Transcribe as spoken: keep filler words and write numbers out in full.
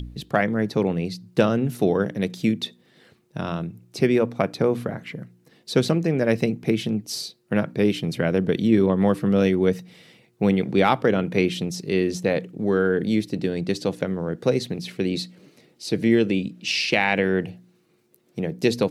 his primary total knee, done for an acute um, tibial plateau fracture. So something that I think patients, or not patients rather, but you are more familiar with when you, we operate on patients is that we're used to doing distal femoral replacements for these severely shattered, you know, distal